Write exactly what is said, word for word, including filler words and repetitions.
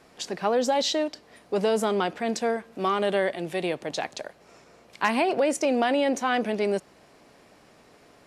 The colors I shoot with those on my printer, monitor, and video projector. I hate wasting money and time printing this